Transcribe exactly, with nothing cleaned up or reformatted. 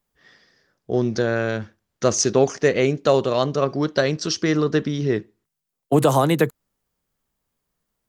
Und äh, dass sie doch den einen oder anderen guten Einzelspieler dabei haben. Oder habe ich den